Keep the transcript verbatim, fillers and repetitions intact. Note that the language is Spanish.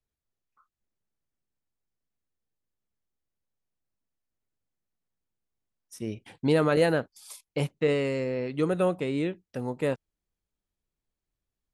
Sí. Mira, Mariana, este, yo me tengo que ir, tengo que